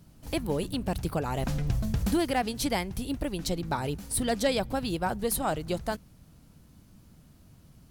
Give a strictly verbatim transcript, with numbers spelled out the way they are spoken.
e voi in particolare. Due gravi incidenti in provincia di Bari. Sulla Gioia Acquaviva due suore di ottanta